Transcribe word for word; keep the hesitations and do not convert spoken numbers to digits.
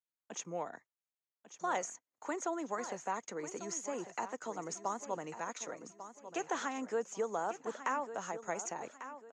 Much more. Much Plus, more. Quince only works Plus, with factories Quince that use safe, ethical, and responsible manufacturing. Get the high-end goods you'll love without the high price tag.